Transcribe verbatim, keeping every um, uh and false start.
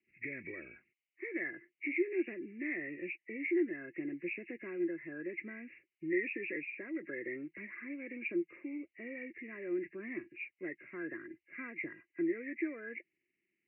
Gambler. Hey there. Did you know that May is Asian American and Pacific Islander Heritage Month? Macy's is celebrating by highlighting some cool A A P I-owned brands like Cardon, Kaja, Amelia George,